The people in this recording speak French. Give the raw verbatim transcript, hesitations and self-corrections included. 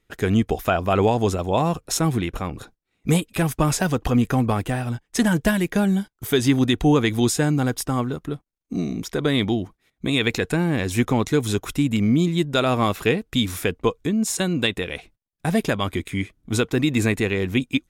reconnu pour faire valoir vos avoirs sans vous les prendre. Mais quand vous pensez à votre premier compte bancaire, tu sais, dans le temps à l'école, là, vous faisiez vos dépôts avec vos scènes dans la petite enveloppe. Là. Hum, c'était bien beau. Mais avec le temps, ce vieux compte-là vous a coûté des milliers de dollars en frais, puis vous ne faites pas une scène d'intérêt. Avec la Banque Q, vous obtenez des intérêts élevés et